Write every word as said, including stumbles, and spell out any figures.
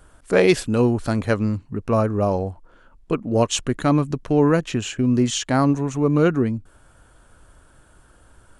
"Faith, no, thank heaven," replied Raoul. "But what's become of the poor wretches whom these scoundrels were murdering?"